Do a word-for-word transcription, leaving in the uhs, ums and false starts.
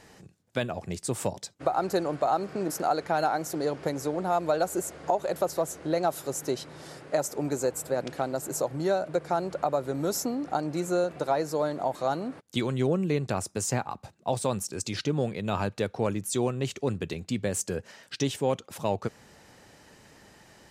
wenn auch nicht sofort. Beamtinnen und Beamten müssen alle keine Angst um ihre Pension haben, weil das ist auch etwas, was längerfristig erst umgesetzt werden kann. Das ist auch mir bekannt, aber wir müssen an diese drei Säulen auch ran. Die Union lehnt das bisher ab. Auch sonst ist die Stimmung innerhalb der Koalition nicht unbedingt die beste. Stichwort Frauke